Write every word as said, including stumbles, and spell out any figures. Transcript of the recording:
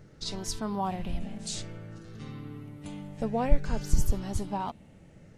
from water damage. The water cop system has a valve